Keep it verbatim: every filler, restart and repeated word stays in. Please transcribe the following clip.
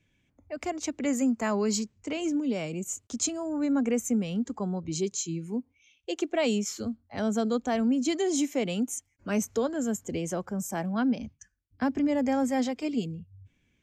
Eu quero te apresentar hoje três mulheres que tinham o emagrecimento como objetivo e que, para isso, elas adotaram medidas diferentes, mas todas as três alcançaram a meta. A primeira delas é a Jaqueline.